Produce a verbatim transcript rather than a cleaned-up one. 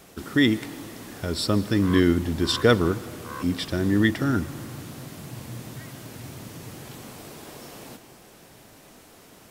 The creek has something new to discover each time you return.